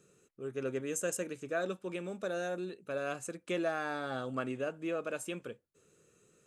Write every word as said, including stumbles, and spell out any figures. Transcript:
Porque lo que piensa es sacrificar a los Pokémon para darle, para hacer que la humanidad viva para siempre.